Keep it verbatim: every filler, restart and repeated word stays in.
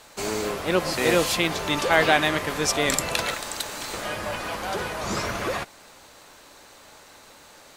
It'll See. it'll change the entire dynamic of this game.